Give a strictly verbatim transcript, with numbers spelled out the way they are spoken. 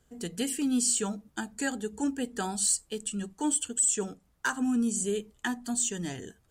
Cette définition, un cœur de compétence est une construction harmonisée intentionnelle.